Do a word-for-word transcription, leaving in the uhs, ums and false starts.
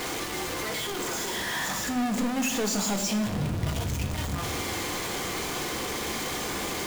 Ну, что захотим.